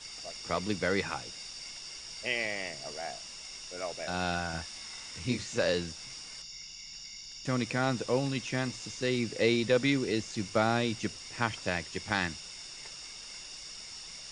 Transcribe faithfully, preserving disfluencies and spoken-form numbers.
Probably very high. Yeah, all right. But all bad. Uh, he says, Tony Khan's only chance to save A E W is to buy J- hashtag Japan.